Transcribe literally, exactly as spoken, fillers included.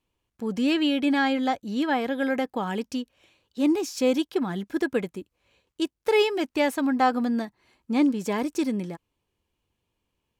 പുതിയ വീടിനായുള്ള ഈ വയറുകളുടെ ക്വാളിറ്റി എന്നെ ശരിക്കും അത്ഭുതപ്പെടുത്തി. ഇത്രയും വ്യത്യാസം ഉണ്ടാകുമെന്ന് ഞാൻ വിചാരിച്ചിരുന്നില്ല!